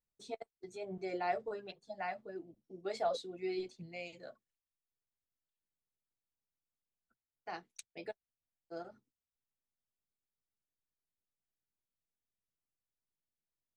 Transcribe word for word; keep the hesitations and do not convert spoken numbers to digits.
天时间，你得来回每天来回五五个小时，我觉得也挺累的。那每个呃